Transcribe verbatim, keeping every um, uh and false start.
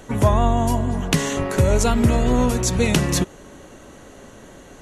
Cause I know it's been too